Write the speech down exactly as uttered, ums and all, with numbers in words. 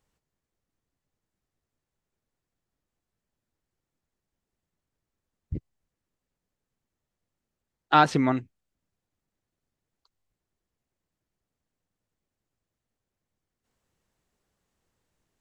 Ah, Simón.